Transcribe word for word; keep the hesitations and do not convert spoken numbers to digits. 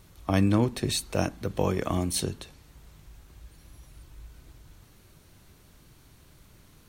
"I noticed that," the boy answered.